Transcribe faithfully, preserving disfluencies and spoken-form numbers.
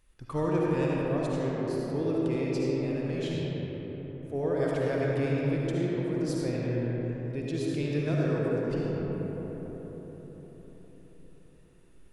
The court of men of Austria was full of gaiety and animation, for after having gained victory over the Spaniard, it had just gained another over the people.